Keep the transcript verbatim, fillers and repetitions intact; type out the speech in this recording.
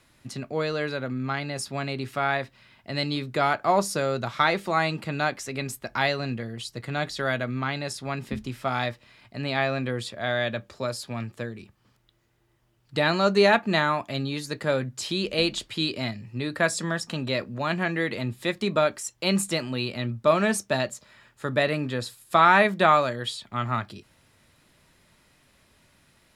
Edmonton Oilers at a minus one eighty-five. And then you've got also the high-flying Canucks against the Islanders. The Canucks are at a minus one fifty-five, and the Islanders are at a plus one thirty. Download the app now and use the code T H P N. New customers can get one hundred fifty bucks instantly and bonus bets for betting just five dollars on hockey.